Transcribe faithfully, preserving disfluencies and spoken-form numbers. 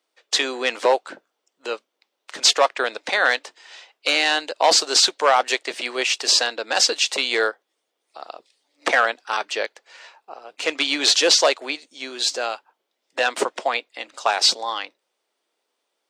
to invoke the constructor and the parent, and also the super object if you wish to send a message to your uh, parent object uh, can be used just like we used uh, them for point and class line.